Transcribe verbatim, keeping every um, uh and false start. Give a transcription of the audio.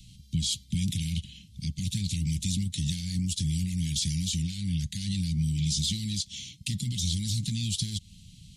pues pueden crear, aparte del traumatismo que ya hemos tenido en la Universidad Nacional, en la calle, en las movilizaciones, ¿qué conversaciones han tenido ustedes?